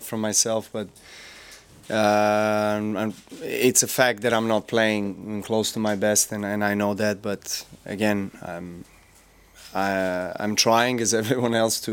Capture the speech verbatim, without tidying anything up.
from myself, but uh, it's a fact that I'm not playing close to my best, and, and I know that. But again, I'm I, I'm trying as everyone else to.